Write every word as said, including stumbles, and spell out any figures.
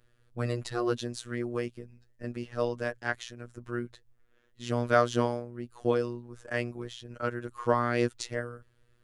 When intelligence reawakened and beheld that action of the brute, Jean Valjean recoiled with anguish and uttered a cry of terror.